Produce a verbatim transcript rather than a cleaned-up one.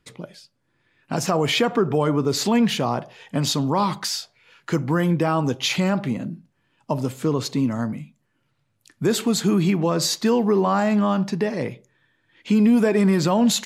place. That's how a shepherd boy with a slingshot and some rocks could bring down the champion of the Philistine army. This was who he was still relying on today. He knew that in his own strength,